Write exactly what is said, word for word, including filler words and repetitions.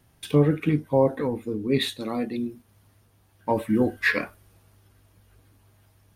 Historically part of the West Riding of Yorkshire.